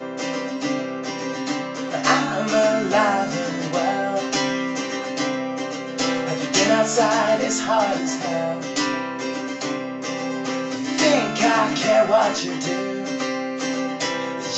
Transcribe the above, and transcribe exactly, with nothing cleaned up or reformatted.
I'm alive and well. Have you been outside? It's hard as hell. You think I care what you do?